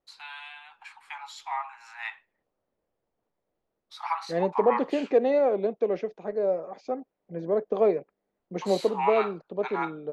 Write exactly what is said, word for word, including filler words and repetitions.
بس آه، اشوف يعني الصورة عاملة ازاي. بصراحة لسه يعني ما انت برضك في قررتش. امكانيه اللي انت لو شفت حاجه احسن بالنسبه لك تغير، مش بص مرتبط هو بقى انا ارتباط انا